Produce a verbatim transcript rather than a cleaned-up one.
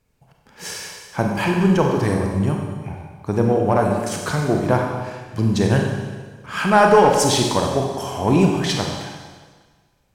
한 팔 분 정도 되거든요. 근데 뭐 워낙 익숙한 곡이라 문제는 하나도 없으실 거라고 거의 확실합니다.